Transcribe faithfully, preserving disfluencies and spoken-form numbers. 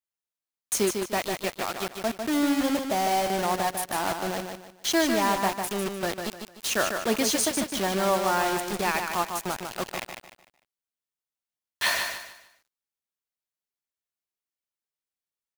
to that you get dog like food in the bed and all that stuff. And like, sure, yeah, vaccines, but sure. Like, it's just like a generalized, yeah, it costs money. Okay.